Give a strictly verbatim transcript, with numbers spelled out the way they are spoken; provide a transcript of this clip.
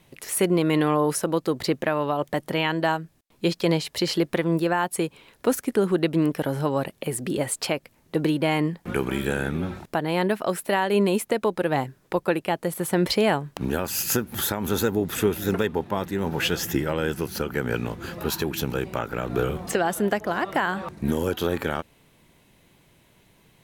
V Sydney minulou sobotu připravoval Petr Janda. Ještě než přišli první diváci, poskytl hudebník rozhovor S B S Czech. Dobrý den. Dobrý den. Pane Jando, v Austrálii nejste poprvé. Po kolikáté jste sem přijel? Já se sám se sebou přijel, jsem tady po pátý nebo po šestý, ale je to celkem jedno. Prostě už jsem tady párkrát byl. Co vás sem tak láká? No, je to tady krásné.